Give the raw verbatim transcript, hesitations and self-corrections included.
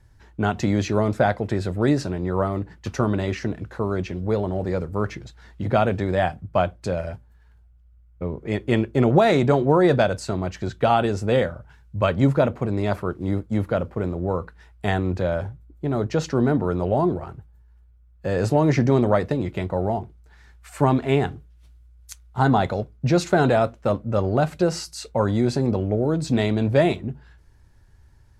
not to use your own faculties of reason and your own determination and courage and will and all the other virtues. You got to do that, but uh, in, in in a way, don't worry about it so much because God is there. But you've got to put in the effort and you you've got to put in the work. And uh, you know, just remember, in the long run, as long as you're doing the right thing, you can't go wrong. From Anne. Hi, Michael. Just found out that the, the leftists are using the Lord's name in vain